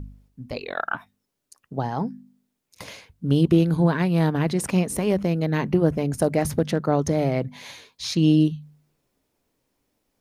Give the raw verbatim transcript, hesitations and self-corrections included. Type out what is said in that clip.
there. Well, me being who I am, I just can't say a thing and not do a thing. So guess what your girl did? She